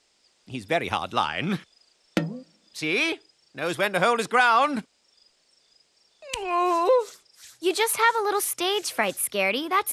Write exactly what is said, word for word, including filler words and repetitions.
He's very hard line. See? Knows when to hold his ground. Oh. You just have a little stage fright, Scaredy. That's